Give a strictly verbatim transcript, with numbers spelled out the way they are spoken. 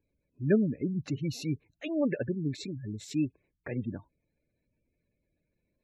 ꯅꯪꯅ ꯑꯩꯒꯤ ꯆꯍꯤꯁꯤ ꯑꯩꯉꯣꯟꯗ ꯑꯗꯨꯝ ꯅꯤꯡꯁꯤꯡꯍꯜꯂꯤꯁꯤ ꯀꯔꯤꯒꯤꯅꯣ?